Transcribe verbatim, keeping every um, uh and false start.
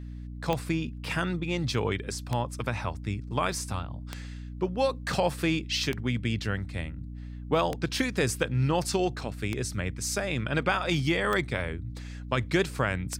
Coffee can be enjoyed as part of a healthy lifestyle. But what coffee should we be drinking? Well, the truth is that not all coffee is made the same, and about a year ago, my good friend